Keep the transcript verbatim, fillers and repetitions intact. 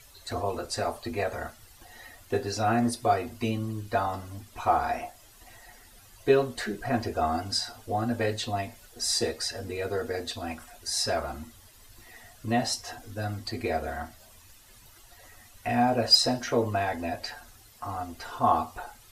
to hold itself together. The design is by Bin Dong Pai. Build two pentagons, one of edge length six and the other of edge length seven. Nest them together. Add a central magnet on top